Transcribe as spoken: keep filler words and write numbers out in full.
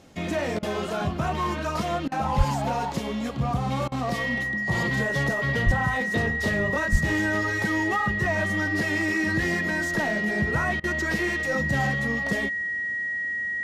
Tables and bubblegum, now it's the junior prom. All dressed up in ties and tails, but still you won't dance with me. Leave me standing like a tree till time to take